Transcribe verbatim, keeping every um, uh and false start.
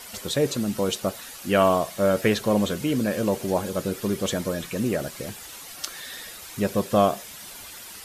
seitsemäntoista ja Phase kolme viimeinen elokuva, joka tuli tosiaan toinen jälkeen. Ja tota,